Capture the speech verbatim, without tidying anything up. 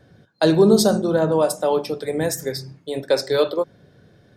Algunos han durado hasta ocho trimestres, mientras que otros